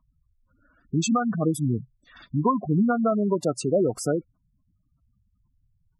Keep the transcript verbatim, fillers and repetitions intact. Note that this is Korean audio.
무심한 가로수님, 이걸 고민한다는 것 자체가 역사의